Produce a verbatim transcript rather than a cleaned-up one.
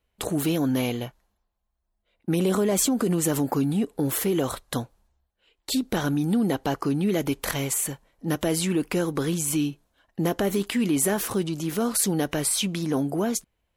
trouvé en elle. Mais les relations que nous avons connues ont fait leur temps. Qui parmi nous n'a pas connu la détresse, n'a pas eu le cœur brisé, n'a pas vécu les affres du divorce ou n'a pas subi l'angoisse